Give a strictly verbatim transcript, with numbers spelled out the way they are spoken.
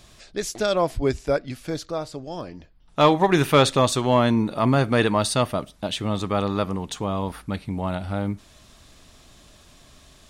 Let's start off with uh, your first glass of wine. Uh, well, probably the first glass of wine, I may have made it myself actually when I was about eleven or twelve, making wine at home.